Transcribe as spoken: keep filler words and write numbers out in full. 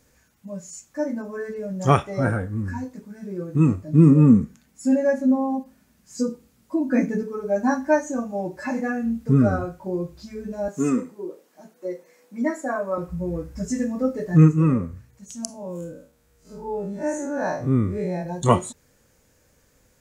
もうしっかり登れるようになって、はいはい、うん、帰ってこれるようになったんですよ。うんうんうん、それがそのそ今回行ったところが何箇所も階段とか、うん、こう急なすごくあって、うん、皆さんはもう途中で戻ってたんですけど、うんうん、私はもうそこをにかいぐらい上に上がって。うん